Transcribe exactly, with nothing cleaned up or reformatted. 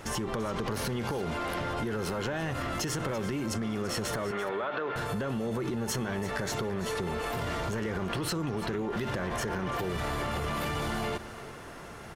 у палату прадстаўнікоў і разважае, ці сапраўды змянілася стаўленне ўладаў да мовы і нацыянальных каштоўнасцяў. З Олегам Трусавым гутарыў Віталь Цыганкоў.